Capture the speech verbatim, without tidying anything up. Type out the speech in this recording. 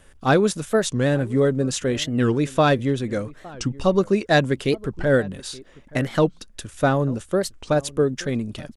I was the first man of your administration nearly five years ago to publicly advocate preparedness and helped to found the first Plattsburgh training camp.